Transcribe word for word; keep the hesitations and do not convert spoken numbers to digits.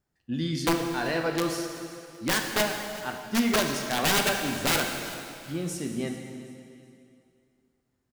Lision, Arevadios, Yaca, Artigas, Escalada y Zara. Piense bien.